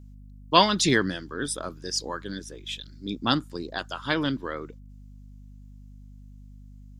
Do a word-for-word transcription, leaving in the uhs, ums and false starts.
Volunteer members of this organization meet monthly at the Highland Road